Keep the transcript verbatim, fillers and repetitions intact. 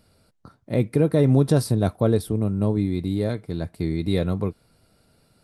Eh, creo que hay muchas en las cuales uno no viviría que las que viviría, ¿no? Porque